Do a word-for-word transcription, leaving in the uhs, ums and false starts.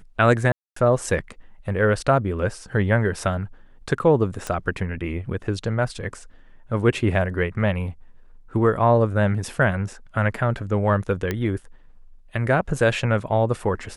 Alexander fell sick, and Aristobulus, her younger son, took hold of this opportunity with his domestics, of which he had a great many, who were all of them his friends, on account of the warmth of their youth, and got possession of all the fortresses